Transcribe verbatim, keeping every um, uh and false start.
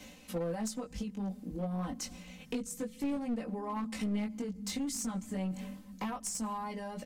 for. That's what people want. It's the feeling that we're all connected to something outside of